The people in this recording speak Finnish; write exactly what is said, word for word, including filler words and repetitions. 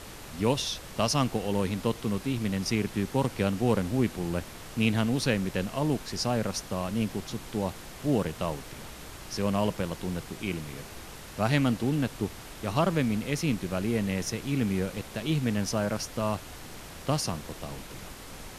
Jos tasanko-oloihin tottunut ihminen siirtyy korkean vuoren huipulle, niin hän useimmiten aluksi sairastaa niin kutsuttua vuoritautia. Se on alpeilla tunnettu ilmiö. Vähemmän tunnettu ja harvemmin esiintyvä lienee se ilmiö, että ihminen sairastaa tasankotautia.